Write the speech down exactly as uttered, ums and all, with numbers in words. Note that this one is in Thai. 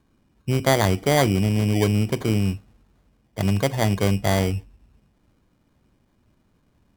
มีปลาไหลแก้วอยู่ในเมนูวันนี้ก็จริงแต่มันก็แพงเกินไป